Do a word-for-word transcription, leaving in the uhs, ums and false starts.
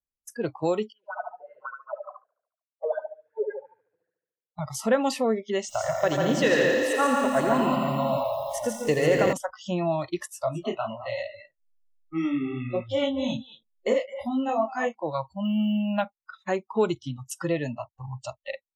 作るクオリティがなんかそれも衝撃でした。やっぱりにじゅうさんとかよんのものを作ってる映画の作品をいくつか見てたので、うん余計に、え、こんな若い子がこんなハイクオリティの作れるんだって思っちゃって。